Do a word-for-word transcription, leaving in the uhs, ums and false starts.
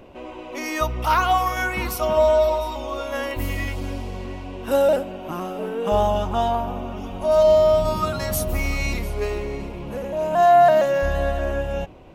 Your power is all I need. Holy Spirit.